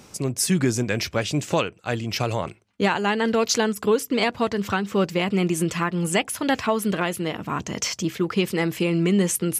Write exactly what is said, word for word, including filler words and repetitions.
und Züge sind entsprechend voll. Eileen Schallhorn. Ja, allein an Deutschlands größtem Airport in Frankfurt werden in diesen Tagen sechshunderttausend Reisende erwartet. Die Flughäfen empfehlen mindestens